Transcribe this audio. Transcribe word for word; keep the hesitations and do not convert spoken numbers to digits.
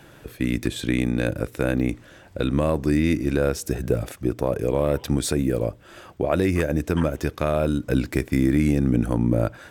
في تشرين الثاني الماضي إلى استهداف بطائرات مسيرة، وعليه يعني تم اعتقال الكثيرين منهم